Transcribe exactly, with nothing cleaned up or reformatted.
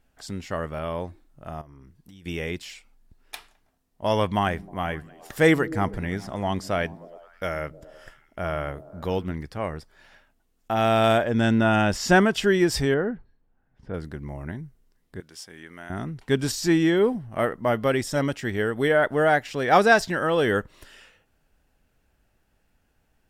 and Charvel, um, E V H, all of my my favorite companies alongside uh, uh, Goldman Guitars. Uh, and then uh, Symmetry is here. Says good morning. Good to see you, man. Good to see you. Our, my buddy Symmetry here. We are we're actually. I was asking you earlier.